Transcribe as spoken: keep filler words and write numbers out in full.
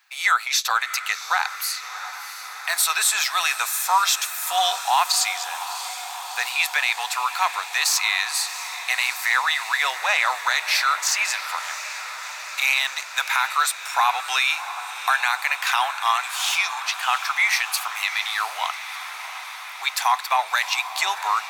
year, he started to get reps. And so this is really the first full off-season that he's been able to recover. This is, in a very real way, a redshirt season for him. And the Packers probably are not going to count on huge contributions from him in year one. We talked about Reggie Gilbert